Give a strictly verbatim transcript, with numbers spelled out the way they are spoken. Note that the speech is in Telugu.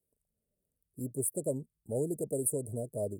ఈ పుస్తకం మౌలిక పరిశోధన కాదు,